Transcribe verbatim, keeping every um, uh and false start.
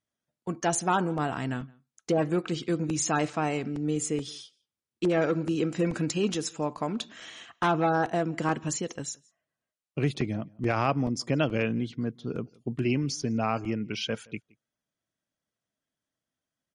Und das war nun mal einer, der wirklich irgendwie Sci-Fi-mäßig eher irgendwie im Film Contagious vorkommt, aber ähm, gerade passiert ist. Richtig, ja. Wir haben uns generell nicht mit äh, Problemszenarien beschäftigt.